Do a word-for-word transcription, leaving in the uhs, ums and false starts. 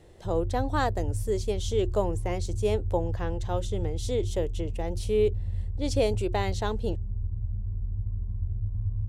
头彰化等四县市共三十间丰康超市门市设置专区，日前举办商品